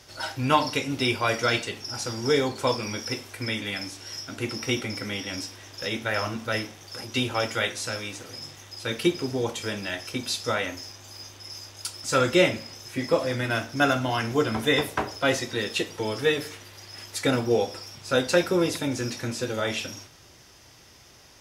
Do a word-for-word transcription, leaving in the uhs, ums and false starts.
not getting dehydrated. That's a real problem with chameleons and people keeping chameleons. They they are they they dehydrate so easily. So keep the water in there. Keep spraying. So again, if you've got him in a melamine wooden viv, basically a chipboard viv, it's going to warp. So take all these things into consideration.